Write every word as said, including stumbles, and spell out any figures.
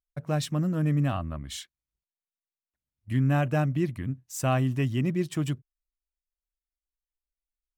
Yaklaşmanın önemini anlamış. Günlerden bir gün, sahilde yeni bir çocuk